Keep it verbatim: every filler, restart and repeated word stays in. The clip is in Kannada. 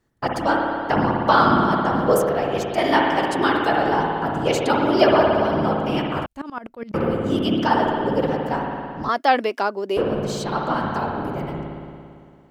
ಅಥವಾ ತಮ್ಮ ಅಪ್ಪ ಅಮ್ಮ ತಮಗೋಸ್ಕರ ಎಷ್ಟೆಲ್ಲ ಖರ್ಚು ಮಾಡ್ತಾರಲ್ಲ ಅದು ಎಷ್ಟು ಅಮೂಲ್ಯವಾದ್ದು ಅನ್ನೋದನ್ನೇ ಅರ್ಥ ಮಾಡ್ಕೊಳ್ದಿರೋ ಈಗಿನ ಕಾಲದ ಹುಡುಗರ ಹತ್ರ ಮಾತಾಡ್ಬೇಕಾಗೋದೇ ಒಂದು ಶಾಪ ಅಂತ ಆಗ್ಬಿಟ್ಟಿದೆ ನಂಗೆ.